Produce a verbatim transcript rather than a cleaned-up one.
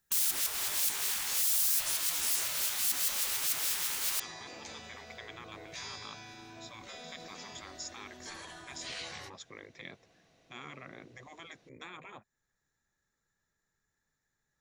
De kriminella miljöerna så utvecklas också en stark maskulinitet. Det går väldigt nära